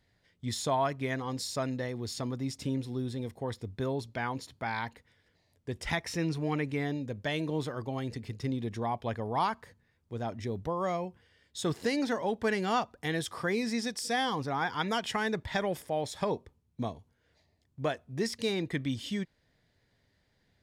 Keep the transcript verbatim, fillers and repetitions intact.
You saw again on Sunday with some of these teams losing. Of course, the Bills bounced back. The Texans won again. The Bengals are going to continue to drop like a rock without Joe Burrow. So things are opening up, and as crazy as it sounds, and I, I'm not trying to peddle false hope, Mo, but this game could be huge.